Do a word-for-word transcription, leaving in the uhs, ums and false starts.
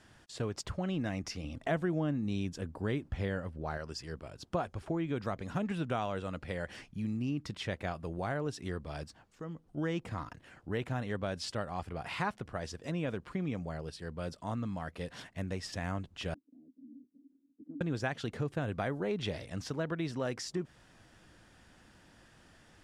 So it's twenty nineteen. Everyone needs a great pair of wireless earbuds. But before you go dropping hundreds of dollars on a pair, you need to check out the wireless earbuds from Raycon. Raycon earbuds start off at about half the price of any other premium wireless earbuds on the market, and they sound just... The company was actually co-founded by Ray J and celebrities like Snoop